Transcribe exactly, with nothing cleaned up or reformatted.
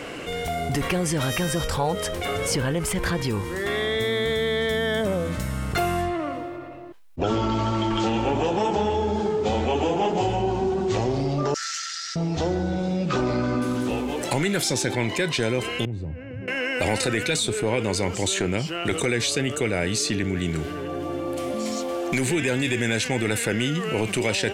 De quinze heures à quinze heures trente sur L M sept Radio. En mille neuf cent cinquante-quatre, j'ai alors onze ans. La rentrée des classes se fera dans un pensionnat, le collège Saint-Nicolas, à Issy-les-Moulineaux. Nouveau dernier déménagement de la famille, retour à Châtillon.